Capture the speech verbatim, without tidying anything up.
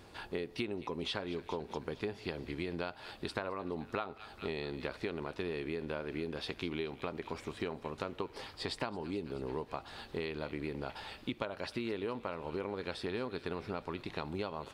eh, tiene un comisario con competencia en vivienda, está elaborando un plan eh, de acción en materia de vivienda, de vivienda asequible, un plan de construcción, por lo tanto se está moviendo en Europa eh, la vivienda. Y para Castilla y León, para el Gobierno de Castilla y León, que tenemos una política muy avanzada